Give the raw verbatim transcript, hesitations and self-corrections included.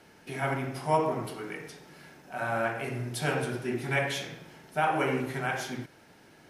If you have any problems with it uh, in terms of the connection, that way you can actually